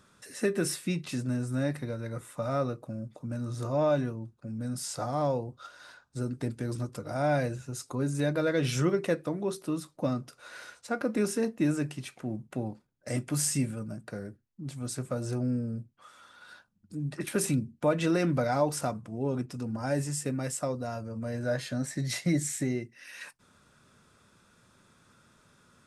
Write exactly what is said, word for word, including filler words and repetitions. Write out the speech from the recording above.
Receitas fitness, né, que a galera fala, com, com menos óleo, com menos sal, usando temperos naturais, essas coisas, e a galera jura que é tão gostoso quanto. Só que eu tenho certeza que, tipo, pô, é impossível, né, cara, de você fazer um. Tipo assim, pode lembrar o sabor e tudo mais e ser mais saudável, mas a chance de ser